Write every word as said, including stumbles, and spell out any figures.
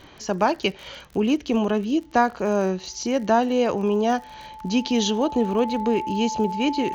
Собаки, улитки, муравьи, так э, все далее у меня дикие животные, вроде бы есть медведи,